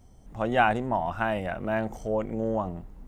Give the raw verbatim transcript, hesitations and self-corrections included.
เพราะยาที่หมอให้อ่ะแม่งโคตรง่วง